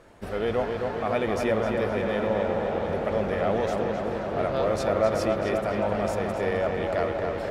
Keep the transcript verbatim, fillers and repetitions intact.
Febrero, ojalá que cierre antes de enero, de, perdón, de agosto, para poder cerrar sí que esta norma se esté aplicando.